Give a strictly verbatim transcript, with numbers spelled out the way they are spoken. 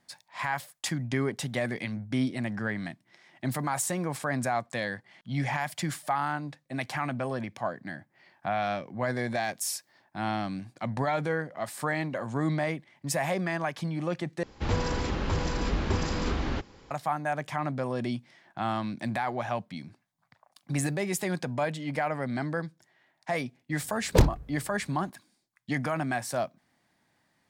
have to do it together and be in agreement. And for my single friends out there, you have to find an accountability partner, uh, whether that's um, a brother, a friend, a roommate, and say, hey man, like, can you look at this? To find that accountability, um, and that will help you. Because the biggest thing with the budget, you got to remember, hey, your first mo- your first month, you're gonna mess up.